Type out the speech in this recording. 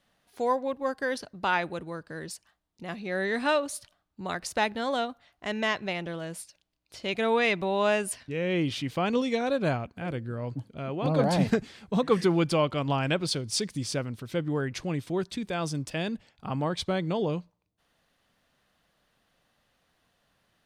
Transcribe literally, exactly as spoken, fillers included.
for woodworkers by woodworkers. Now here are your hosts, Mark Spagnolo and Matt Vanderlist. Take it away, boys. Yay, she finally got it out. Atta girl. Uh, welcome right. to welcome to Wood Talk Online, episode sixty-seven for February twenty-fourth, twenty ten. I'm Mark Spagnolo.